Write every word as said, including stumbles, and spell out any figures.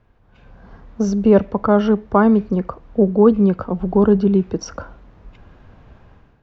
сбер покажи памятник угодник в городе липецк